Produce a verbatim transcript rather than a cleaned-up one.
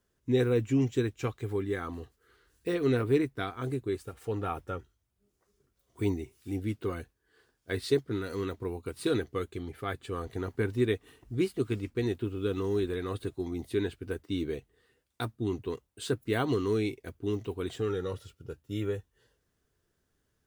nel raggiungere ciò che vogliamo. È una verità anche questa fondata. Quindi l'invito è, è sempre una, una provocazione poi che mi faccio anche, no? Per dire, visto che dipende tutto da noi, dalle nostre convinzioni e aspettative, appunto sappiamo noi appunto quali sono le nostre aspettative,